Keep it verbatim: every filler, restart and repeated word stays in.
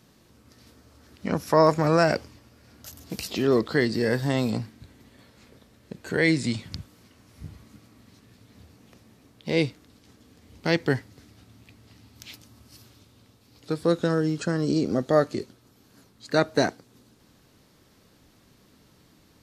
You're gonna fall off my lap. Look at your little crazy ass hanging. You're crazy. Hey, Piper. What the fuck are you trying to eat in my pocket? Stop that.